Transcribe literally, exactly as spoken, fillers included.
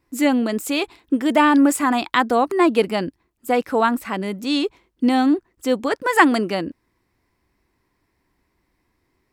जों मोनसे गोदान मोसानाय आदब नागिरगोन जायखौ आं सानो दि नों जोबोद मोजां मोनगोन।